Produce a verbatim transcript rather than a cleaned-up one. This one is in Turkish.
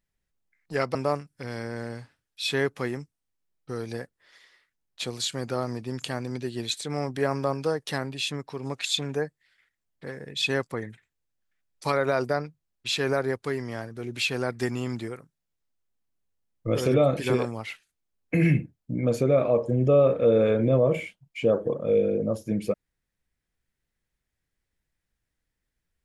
Ya benden eee, şey yapayım böyle çalışmaya devam edeyim, kendimi de geliştireyim ama bir yandan da kendi işimi kurmak için de eee, şey yapayım. Paralelden bir şeyler yapayım, yani böyle bir şeyler deneyeyim diyorum. Öyle bir Mesela şey planım var. mesela aklında e, ne var? Şey yap, e, nasıl diyeyim sana?